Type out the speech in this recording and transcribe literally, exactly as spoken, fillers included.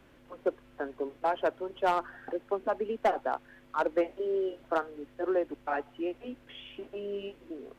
cum se poate întâmpla și atunci responsabilitatea ar veni asupra Ministerului Educației și